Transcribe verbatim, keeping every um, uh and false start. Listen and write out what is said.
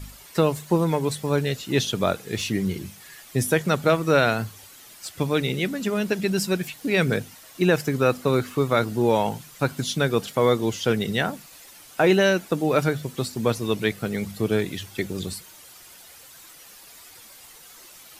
to wpływy mogą spowolniać jeszcze bardziej, silniej. Więc tak naprawdę spowolnienie będzie momentem, kiedy zweryfikujemy, ile w tych dodatkowych wpływach było faktycznego, trwałego uszczelnienia, a ile to był efekt po prostu bardzo dobrej koniunktury i szybkiego wzrostu.